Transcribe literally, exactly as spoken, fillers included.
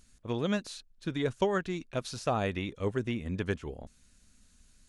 The limits to the authority of society over the individual.